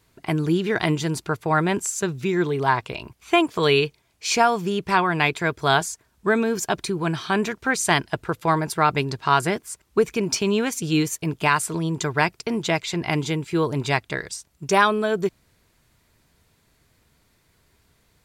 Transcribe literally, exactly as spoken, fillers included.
and leave your engine's performance severely lacking. Thankfully, Shell V-Power Nitro Plus removes up to one hundred percent of performance-robbing deposits with continuous use in gasoline direct injection engine fuel injectors. Download the